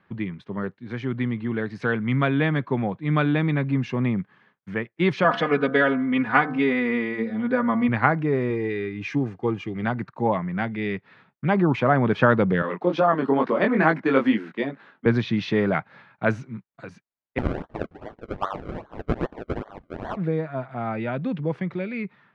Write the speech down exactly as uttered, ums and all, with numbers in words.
יהודים, זאת אומרת, זה שיהודים הגיעו לארץ ישראל ממלא מקומות, עם מלא מנהגים שונים, ואי אפשר עכשיו לדבר על מנהג, אני יודע מה, מנהג יישוב כלשהו, מנהג תקוע, מנהג, מנהג ירושלים עוד אפשר לדבר, אבל כל שאר המקומות לא, אין מנהג תל אביב, כן? באיזושהי שאלה. אז, אז, והיהדות באופן כללי,